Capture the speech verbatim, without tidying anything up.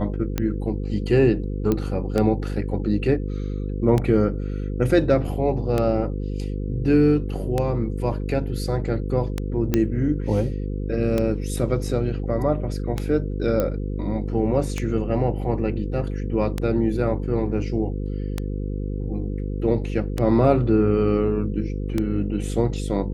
un peu plus compliquées et d'autres euh, vraiment très compliquées. Donc, euh, le fait d'apprendre euh, deux, trois, voire quatre ou cinq accords au début, Ouais. euh, ça va te servir pas mal parce qu'en fait, euh, pour moi, si tu veux vraiment apprendre la guitare, tu dois t'amuser un peu en la jouant. Donc, il y a pas mal de, de, de, de sons qui sont